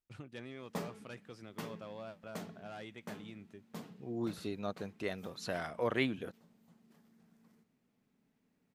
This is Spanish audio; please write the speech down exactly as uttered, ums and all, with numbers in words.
Ya ni me botaba fresco, sino que lo botaba al, al aire caliente. Uy, sí, no te entiendo. O sea, horrible.